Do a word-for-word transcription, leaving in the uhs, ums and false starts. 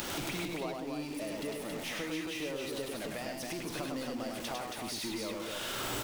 people I meet at different trade shows, different events, people coming into my photography studio.